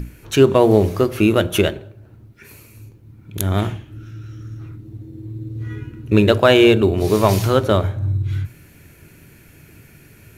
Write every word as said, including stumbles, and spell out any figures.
chưa bao gồm cước phí vận chuyển. Đó, mình đã quay đủ một cái vòng thớt rồi.